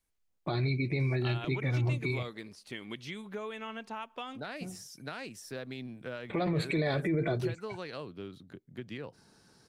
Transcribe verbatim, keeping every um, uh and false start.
पानी पीते ही मर जाती है, गर्म होती है। Logan's tomb? Would you go in on a top bunk? Nice, nice. I mean, uh, थोड़ा मुश्किल है, आप ही बता दो। Like, oh, those good, good deal.